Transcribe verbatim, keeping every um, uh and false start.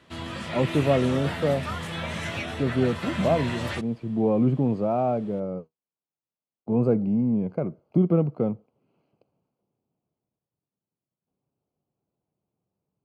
Alto Valença, deixa eu ver, tem várias referências boas. Luiz Gonzaga, Gonzaguinha, cara, tudo pernambucano.